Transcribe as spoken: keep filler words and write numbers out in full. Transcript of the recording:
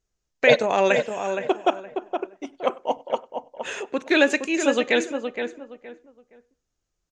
peito alle. Peito alle. Joo. Mut kyllä se kissasukelsi.